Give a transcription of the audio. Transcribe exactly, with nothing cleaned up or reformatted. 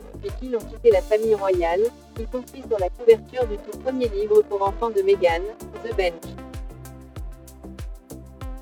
et qui ont quitté la famille royale, y compris sur la couverture du tout premier livre pour enfants de Meghan, The Bench.